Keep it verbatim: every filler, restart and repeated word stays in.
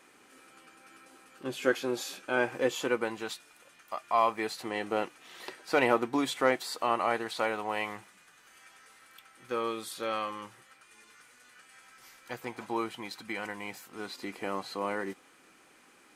Instructions, uh, it should have been just obvious to me, but so anyhow, the blue stripes on either side of the wing, those, um, I think the blue needs to be underneath this decal, so I already